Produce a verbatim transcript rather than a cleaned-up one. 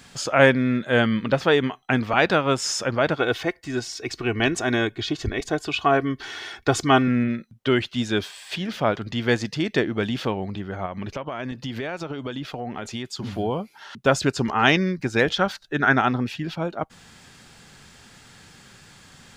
Das ist ein, ähm, und das war eben ein weiteres, ein weiterer Effekt dieses Experiments, eine Geschichte in Echtzeit zu schreiben, dass man durch diese Vielfalt und Diversität der Überlieferungen, die wir haben, und ich glaube, eine diversere Überlieferung als je zuvor, mhm. dass wir zum einen Gesellschaft in einer anderen Vielfalt ab